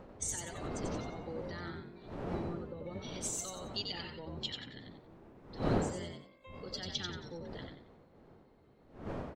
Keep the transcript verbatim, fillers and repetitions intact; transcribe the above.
سر عاطفه آوردم مامان و بابام حسابی دعوام کردن. تازه کتکم خوردن.